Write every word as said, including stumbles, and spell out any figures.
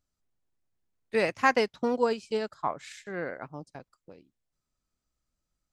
对，他得通过一些考试，然后才可以。